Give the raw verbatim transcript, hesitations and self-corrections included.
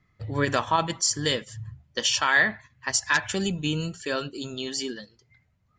Where the Hobbits Live: The Shire has actually been filmed in New Zealand.